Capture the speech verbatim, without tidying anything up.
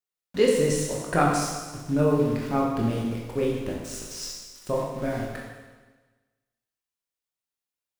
This is what comes with knowing how to make acquaintances. Thought work.